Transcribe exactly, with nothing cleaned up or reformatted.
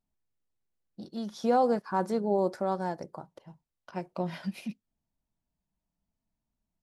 이, 이 기억을 가지고 돌아가야 될 것 같아요. 갈 거면.